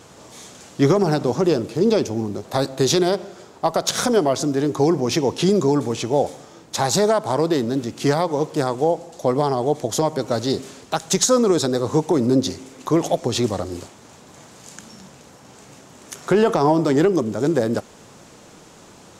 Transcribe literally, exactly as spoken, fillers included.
이것만 해도 허리에는 굉장히 좋은 운동. 대신에 아까 처음에 말씀드린 거울 보시고, 긴 거울 보시고 자세가 바로 돼 있는지, 귀하고 어깨하고 골반하고 복숭아뼈까지 딱 직선으로 해서 내가 걷고 있는지 그걸 꼭 보시기 바랍니다. 근력 강화 운동 이런 겁니다. 근데 이제